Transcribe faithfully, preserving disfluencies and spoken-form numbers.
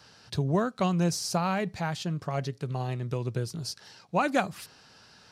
to work on this side passion project of mine and build a business? Well, I've got